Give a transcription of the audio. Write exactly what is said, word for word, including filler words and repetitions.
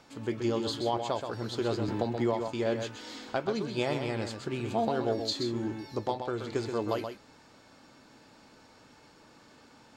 a big deal. Just watch out for him so he doesn't bump you off the edge. I believe Yan Yan is pretty vulnerable to the bumpers because of her light